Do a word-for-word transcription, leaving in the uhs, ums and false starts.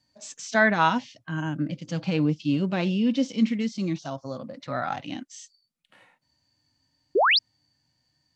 Let's start off, um, if it's okay with you, by you just introducing yourself a little bit to our audience.